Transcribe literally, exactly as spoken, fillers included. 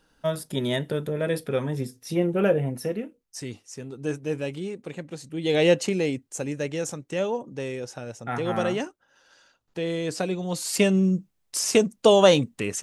Unos quinientos dólares, pero me decís cien dólares, ¿en serio? Sí, siendo, des- desde aquí, por ejemplo, si tú llegáis a Chile y salís de aquí a Santiago, de, o sea, de Santiago para Ajá. allá, te sale como cien ciento veinte